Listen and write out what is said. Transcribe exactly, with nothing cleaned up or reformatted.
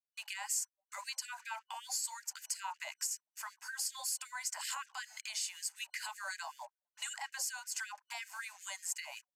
I guess, where we talk about all sorts of topics. From personal stories to hot-button issues, we cover it all. New episodes drop every Wednesday.